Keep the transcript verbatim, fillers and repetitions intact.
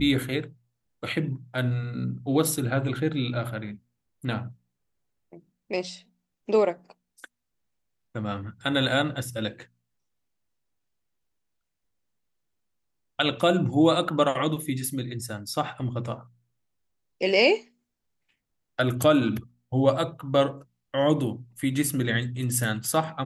في خير، أحب أن أوصل هذا الخير للآخرين. نعم. ماشي، دورك. تمام، أنا الآن أسألك، القلب هو أكبر عضو في جسم الإنسان، صح أم خطأ؟ الايه؟ القلب هو أكبر عضو في جسم الإنسان، صح أم